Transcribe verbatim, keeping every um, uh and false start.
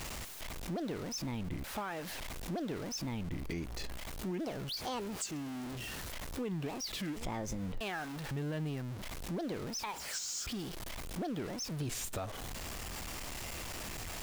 Windows ninety-five, Windows ninety-eight, Windows N T, Windows two thousand and Millennium, Windows X P, Windows Vista.